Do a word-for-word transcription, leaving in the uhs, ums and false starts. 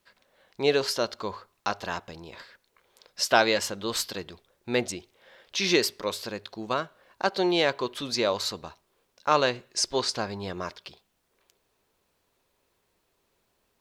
nedostatkoch a trápeniach. Stavia sa do stredu, medzi, čiže sprostredkúva, a to nie ako cudzia osoba, ale z postavenia matky.